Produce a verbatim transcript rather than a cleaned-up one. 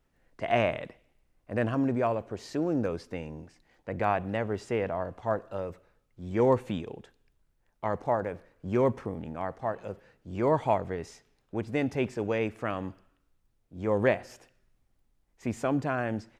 to add? And then how many of y'all are pursuing those things that God never said are a part of your field, are a part of your pruning, are a part of your harvest, which then takes away from your rest? See, sometimes